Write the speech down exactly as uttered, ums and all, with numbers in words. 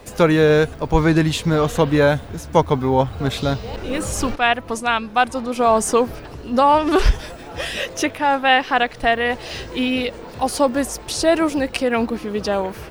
Historię opowiedzieliśmy o sobie, spoko było, myślę. Jest super, poznałam bardzo dużo osób, no ciekawe charaktery i osoby z przeróżnych kierunków i wydziałów.